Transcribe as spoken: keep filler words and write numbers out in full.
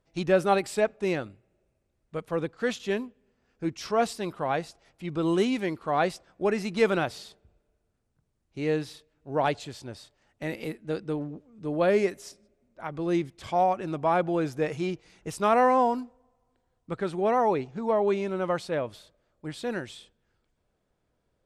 He does not accept them. But for the Christian who trusts in Christ, if you believe in Christ, what has He given us? His righteousness. And it, the, the, the way it's, I believe, taught in the Bible is that He, it's not our own, because what are we? Who are we in and of ourselves? We're sinners.